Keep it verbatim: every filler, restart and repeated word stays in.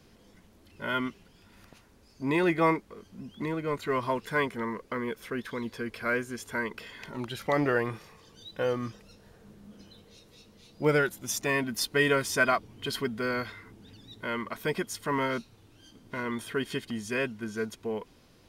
Um, nearly gone, nearly gone through a whole tank, and I'm only at three twenty-two Ks this tank. I'm just wondering um, whether it's the standard speedo setup, just with the, um, I think it's from a um, three fifty Z, the Z Sport